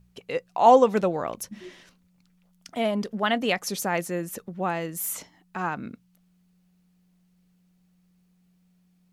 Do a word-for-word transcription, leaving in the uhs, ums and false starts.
all over the world. And one of the exercises was um,